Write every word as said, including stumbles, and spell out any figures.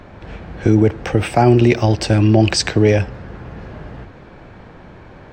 who would profoundly alter Monk's career.